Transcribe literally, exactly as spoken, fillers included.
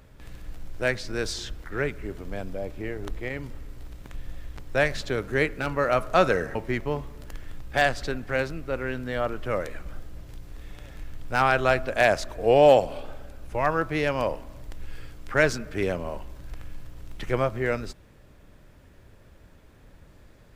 Thanks to this great group of men back here who came. Thanks to a great number of other people, past and present, that are in the auditorium. Now I'd like to ask all former P M O, present P M O, to come up here on the